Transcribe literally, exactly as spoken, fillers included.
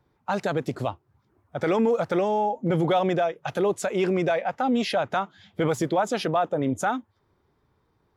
אל תאבד תקווה. אתה לא, אתה לא מבוגר מדי, אתה לא צעיר מדי, אתה מי שאתה, ובסיטואציה שבה אתה נמצא,